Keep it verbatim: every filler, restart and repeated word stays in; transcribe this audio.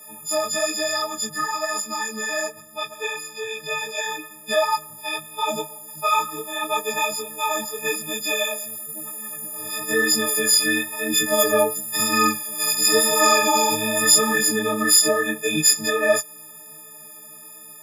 For some reason it almost started beats.